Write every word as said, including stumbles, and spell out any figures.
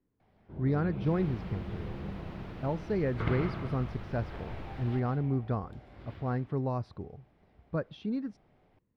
Rihanna joined his campaign. El Sayed's race was unsuccessful, and Rihanna moved on, applying for law school. But she needed